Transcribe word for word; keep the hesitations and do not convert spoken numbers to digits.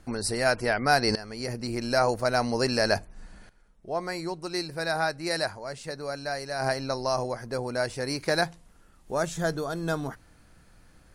من سيئات أعمالنا من يهده الله فلا مضل له ومن يضلل فلا هادي له وأشهد أن لا إله إلا الله وحده لا شريك له وأشهد أن محمدا